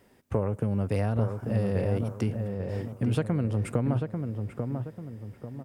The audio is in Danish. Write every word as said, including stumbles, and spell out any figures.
product owner være der øh, i det. Øh, jamen så kan man som skummer, så kan man som skummer, så kan man som skummer.